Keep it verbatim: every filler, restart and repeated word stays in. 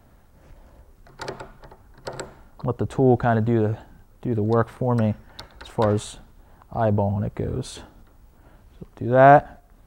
let the tool kind of do the do the work for me as far as eyeballing it goes. So do that.